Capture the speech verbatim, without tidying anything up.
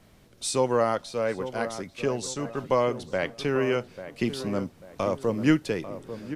silver oxide, which actually kills superbugs, bacteria, keeps them uh, from mutating.